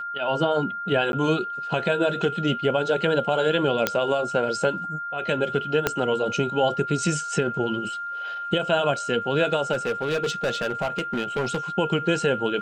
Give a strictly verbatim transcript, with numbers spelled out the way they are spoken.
Ya o zaman yani bu hakemler kötü deyip yabancı hakeme de para veremiyorlarsa Allah'ını seversen hakemler kötü demesinler o zaman. Çünkü bu altyapıyı siz sebep oldunuz. Ya Fenerbahçe sebep oluyor ya Galatasaray sebep oluyor ya Beşiktaş, yani fark etmiyor. Sonuçta futbol kulüpleri sebep oluyor.